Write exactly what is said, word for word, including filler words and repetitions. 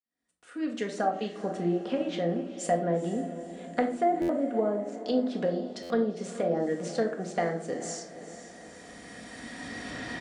"Proved yourself equal to the occasion," said Maggie, "and said what it was incubate on you to say under the circumstances."